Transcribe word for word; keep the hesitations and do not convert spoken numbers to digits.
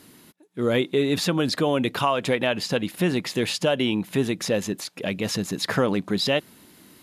Right. If someone's going to college right now to study physics, they're studying physics as it's, I guess, as it's currently presented.